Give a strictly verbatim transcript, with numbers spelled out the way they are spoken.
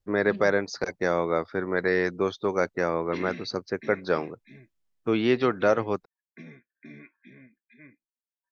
मेरे हम्म। पेरेंट्स का क्या होगा, फिर मेरे दोस्तों का क्या होगा, मैं तो सबसे कट जाऊंगा। तो ये जो डर होता